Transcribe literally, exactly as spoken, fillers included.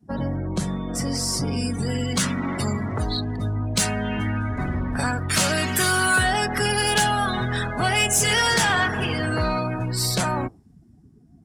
To see this post, I put the record on way too